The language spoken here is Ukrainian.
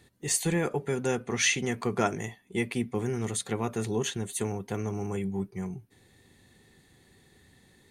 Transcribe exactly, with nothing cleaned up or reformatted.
Історія оповідає про Шіня Когамі, який повинен розкривати злочини в цьому темному майбутньому.